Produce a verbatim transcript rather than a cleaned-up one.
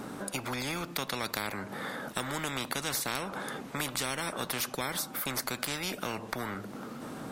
i bulliu tota la carn, amb una mica de sal, mitja hora o tres quarts fins que quedi al punt.